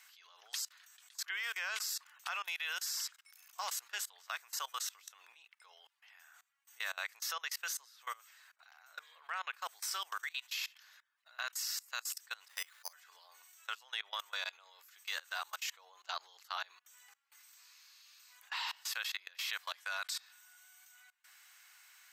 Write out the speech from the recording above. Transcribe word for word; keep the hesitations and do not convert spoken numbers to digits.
key levels. Screw you guys. I don't need this. Oh, some pistols. I can sell this for some neat gold. Yeah, yeah I can sell these pistols for uh, around a couple silver each. That's that's gonna take far too long. There's only one way I know of to get that much gold in that little time. Especially a ship like that.